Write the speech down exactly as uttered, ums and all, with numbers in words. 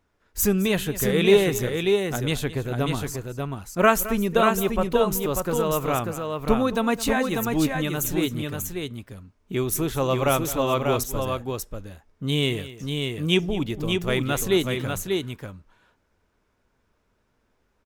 сын Мешека, Элиэзер, Элиэзер, а Мешек это Дамаск. Это Дамаск. Раз ты не дал Раз мне потомство, сказал Авраам, Авраам, то мой домочадец будет мне наследником. наследником. И услышал Авраам слова Господа. слова Господа. Нет, нет, не будет он не твоим будет наследником. наследником.